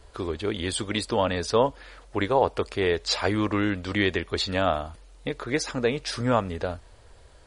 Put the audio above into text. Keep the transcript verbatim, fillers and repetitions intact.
그거죠. 예수 그리스도 안에서 우리가 어떻게 자유를 누려야 될 것이냐. 그게 상당히 중요합니다.